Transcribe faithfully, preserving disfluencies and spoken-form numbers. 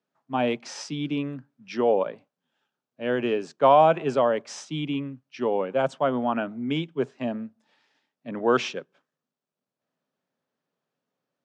my exceeding joy. There it is. God is our exceeding joy. That's why we want to meet with him and worship.